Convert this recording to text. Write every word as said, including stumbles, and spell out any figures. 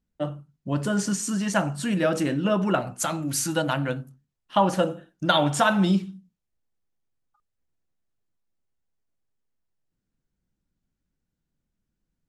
呃，我正是世界上最了解勒布朗詹姆斯的男人，号称脑詹迷。